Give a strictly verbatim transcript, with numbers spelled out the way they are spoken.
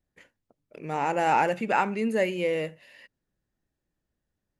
ما على على في بقى عاملين زي